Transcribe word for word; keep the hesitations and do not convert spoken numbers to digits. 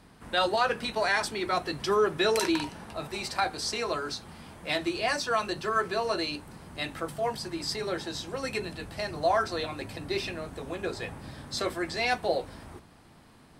Now, a lot of people ask me about the durability of these type of sealers, and the answer on the durability and performance of these sealers is really going to depend largely on the condition of the windows in. So, for example,